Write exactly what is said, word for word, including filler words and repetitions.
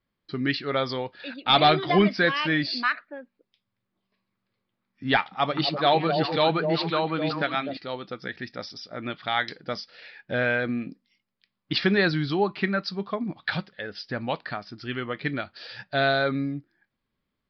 für mich oder so. Ich, aber grundsätzlich... Macht es ja, aber ich aber glaube, ich glaube, ich glaube nicht daran. Ich glaube tatsächlich, das ist eine Frage, dass ähm, ich finde ja sowieso, Kinder zu bekommen. Oh Gott, ey, das ist der Modcast, jetzt reden wir über Kinder. Ähm,